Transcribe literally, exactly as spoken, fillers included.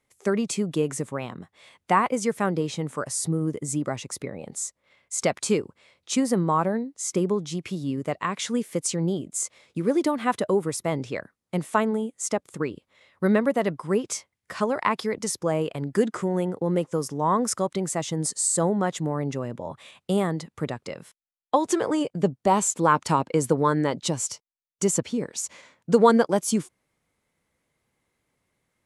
thirty-two gigs of RAM. That is your foundation for a smooth ZBrush experience. Step two, choose a modern, stable G P U that actually fits your needs. You really don't have to overspend here. And finally, step three, remember that a great, color-accurate display and good cooling will make those long sculpting sessions so much more enjoyable and productive. Ultimately, the best laptop is the one that just disappears. The one that lets you